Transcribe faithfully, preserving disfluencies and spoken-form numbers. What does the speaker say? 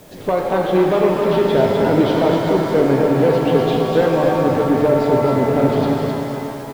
Także i warunki życia, a mieszkańców chcemy wesprzeć remont, modernizację domu.